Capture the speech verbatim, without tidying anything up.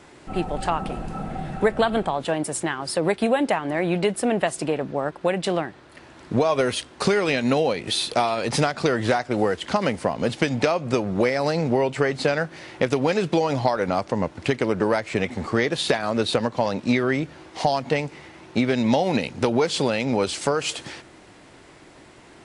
People talking. Rick Leventhal joins us now. So, Rick, you went down there. You did some investigative work. What did you learn? Well, there's clearly a noise. Uh, it's not clear exactly where it's coming from. It's been dubbed the wailing World Trade Center. If the wind is blowing hard enough from a particular direction, it can create a sound that some are calling eerie, haunting, even moaning. The whistling was first